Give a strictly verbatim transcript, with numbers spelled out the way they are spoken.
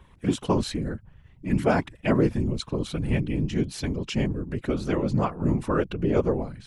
It was close here. In fact, everything was close and handy in Jude's single chamber because there was not room for it to be otherwise.